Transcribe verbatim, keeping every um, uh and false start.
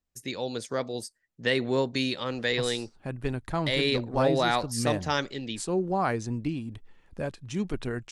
the Ole Miss Rebels. They will be unveiling had been accounted a the rollout sometime in the so wise indeed that Jupiter